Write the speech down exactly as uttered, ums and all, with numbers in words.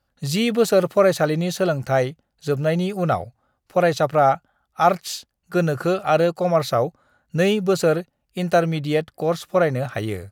जि बोसोर फरायसालिनि सोलोंथाइ जोबनायनि उनाव फरायसाफ्रा आर्टस, गोनोखो आरो कमार्सआव नै बोसोर इन्टारमीडिएट कर्स फरायनो हायो।